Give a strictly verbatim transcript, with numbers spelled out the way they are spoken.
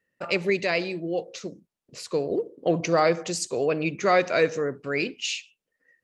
every day you walked to school or drove to school and you drove over a bridge,